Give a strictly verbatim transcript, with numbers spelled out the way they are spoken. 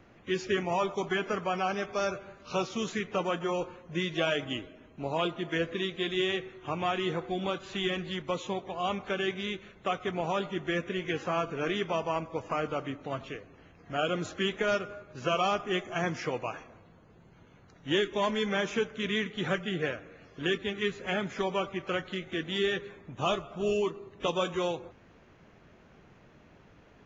इसके माहौल को बेहतर बनाने पर खसूसी तवज्जो दी जाएगी। माहौल की बेहतरी के लिए हमारी हुकूमत सी एन जी बसों को आम करेगी ताकि माहौल की बेहतरी के साथ गरीब आवाम को फायदा भी पहुंचे। मैडम स्पीकर, ज़राअत एक अहम शोबा है। ये कौमी मैशत की रीढ़ की हड्डी है, लेकिन इस अहम शोबा की तरक्की के लिए भरपूर तवज्जो